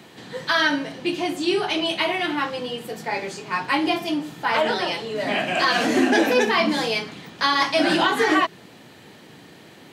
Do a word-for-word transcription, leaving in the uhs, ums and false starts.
Um, because you, I mean, I don't know how many subscribers you have. I'm guessing five million. I don't know either. Um, let's say five million. Uh, and but you also have